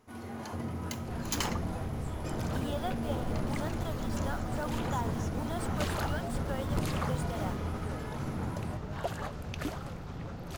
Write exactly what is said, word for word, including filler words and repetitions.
Li he de fer una entrevista preguntant-li unes qüestions que ella em contestarà.